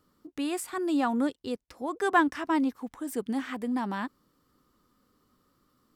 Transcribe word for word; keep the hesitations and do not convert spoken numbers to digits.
बे साननैआवनो एथ' गोबां खामानिखौ फोजोबनो हादों नामा?